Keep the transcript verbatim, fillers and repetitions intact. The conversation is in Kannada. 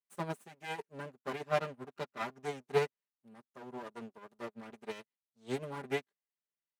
ಸಮಸ್ಯೆಗೆ ನಂಗೆ ಪರಿಹಾರ ಹುಡುಕಕ್ ಆಗದೆ ಇದ್ರೆ ಮತ್ತವ್ರು ಅದನ್ನ ದೊಡ್ಡದಾಗ್ ಮಾಡಿದ್ರೆ ಏನ್ ಮಾಡ್ಬೇಕು?